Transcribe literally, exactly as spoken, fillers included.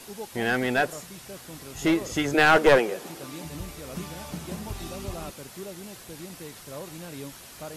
You know, I mean, that's, she, she's now getting it.